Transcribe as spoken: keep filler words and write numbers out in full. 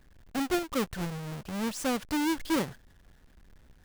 And don't go tormenting yourself, do you hear?